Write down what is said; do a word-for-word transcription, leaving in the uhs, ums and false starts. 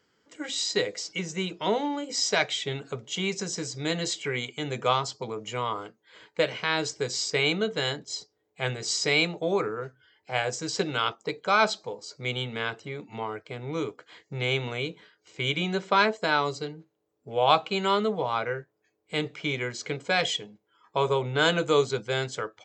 Chapter six is the only section of Jesus' ministry in the Gospel of John that has the same events and the same order as the Synoptic Gospels, meaning Matthew, Mark, and Luke, namely feeding the five thousand, walking on the water, and Peter's confession, although none of those events are